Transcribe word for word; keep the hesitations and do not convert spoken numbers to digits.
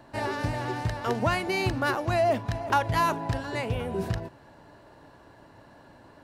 I'm winding my way out of the lane.